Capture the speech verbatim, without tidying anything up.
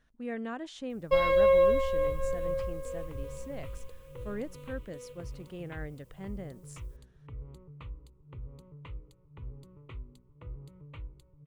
We are not ashamed of our revolution in seventeen seventy-six, for its purpose was to gain our independence.